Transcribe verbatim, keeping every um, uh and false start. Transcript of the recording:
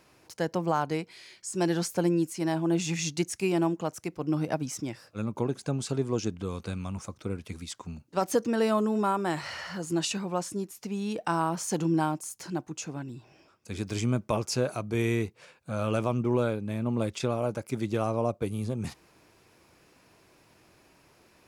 z této vlády jsme nedostali nic jiného, než vždycky jenom klacky pod nohy a výsměch. Ale no, kolik jste museli vložit do té manufaktury, do těch výzkumů? dvacet milionů máme z našeho vlastnictví a sedmnáct napůjčovaný. Takže držíme palce, aby levandule nejenom léčila, ale taky vydělávala peníze.